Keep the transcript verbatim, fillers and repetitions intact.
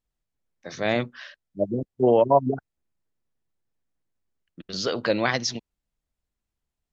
انت فاهم؟ فبرضه اه لا، بالظبط. وكان واحد اسمه